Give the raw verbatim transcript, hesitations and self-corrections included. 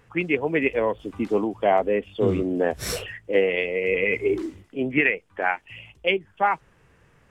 Quindi, come ho sentito Luca adesso in, eh, in diretta, è il fatto